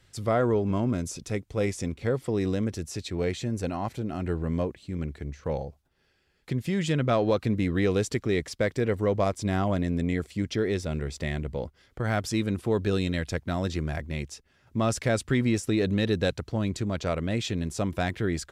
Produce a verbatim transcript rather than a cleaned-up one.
Viral moments take place in carefully limited situations and often under remote human control. Confusion about what can be realistically expected of robots now and in the near future is understandable, perhaps even for billionaire technology magnates. Musk has previously admitted that deploying too much automation in some factories